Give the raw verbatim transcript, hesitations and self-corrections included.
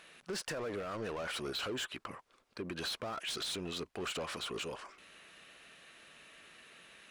This telegram he left with his housekeeper to be dispatched as soon as the post office was open.